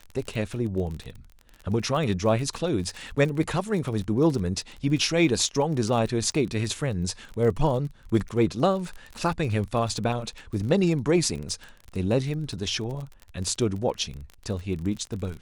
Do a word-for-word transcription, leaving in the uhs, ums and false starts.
They carefully warmed him, and were trying to dry his clothes, when, recovering from his bewilderment, he betrayed a strong desire to escape to his friends, whereupon, with great love, clapping him fast about, with many embracings, they led him to the shore, and stood watching till he had reached the boat.